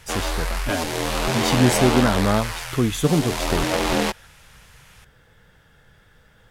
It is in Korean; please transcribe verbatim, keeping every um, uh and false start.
시대다. 네. 이십일 세기는 아마 히토이스 혼족 시대이다.